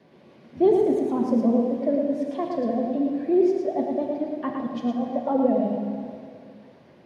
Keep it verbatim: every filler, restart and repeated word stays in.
This is possible because the scattering increases the effective aperture of the array.